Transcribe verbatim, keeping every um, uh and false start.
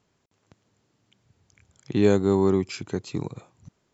я говорю чикатило